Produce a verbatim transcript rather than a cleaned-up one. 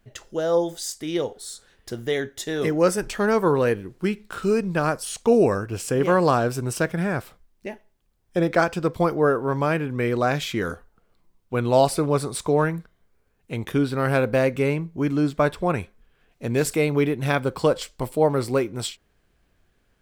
twelve steals to their two. It wasn't turnover related. We could not score to save yeah. our lives in the second half. Yeah. And it got to the point where it reminded me last year when Lawson wasn't scoring and Cousineau had a bad game, we'd lose by twenty. In this game, we didn't have the clutch performers late in the